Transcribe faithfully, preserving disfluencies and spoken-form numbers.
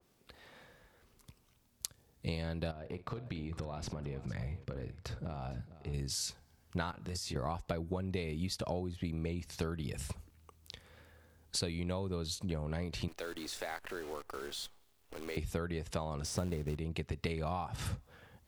And uh, it could be the last Monday of May, but it uh, is not this year, off by one day. It used to always be May thirtieth. So you know those, you know, nineteen thirties factory workers, when May thirtieth fell on a Sunday, they didn't get the day off.